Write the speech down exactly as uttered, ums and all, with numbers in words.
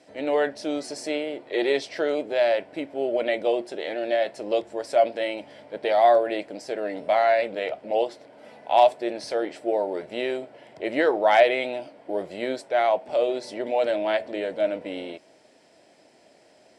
In order to succeed, it is true that people, when they go to the internet to look for something that they're already considering buying, they most often search for a review. If you're writing review-style posts, you're more than likely are going to be